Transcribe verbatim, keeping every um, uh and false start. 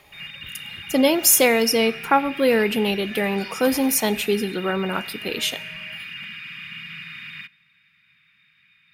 The name Ceresay probably originated during the closing centuries of the Roman occupation.